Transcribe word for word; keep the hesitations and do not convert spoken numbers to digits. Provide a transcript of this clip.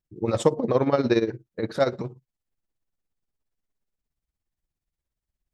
Una sopa normal de, exacto.